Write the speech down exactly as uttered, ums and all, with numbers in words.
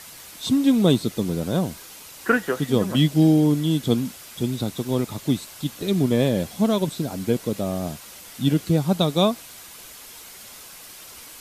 심증만 있었던 거잖아요. 그렇죠. 그죠. 미군이 전, 전진 작전권을 갖고 있기 때문에 허락 없이는 안 될 거다. 이렇게 하다가